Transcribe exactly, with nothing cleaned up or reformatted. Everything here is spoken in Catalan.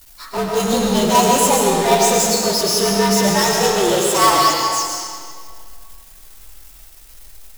En realiza diversas exposiciones nacionales de bellas artes.